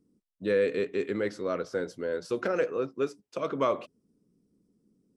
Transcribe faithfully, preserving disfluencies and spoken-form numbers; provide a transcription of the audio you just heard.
Yeah, it, it, it makes a lot of sense, man. So kind of let's, let's talk about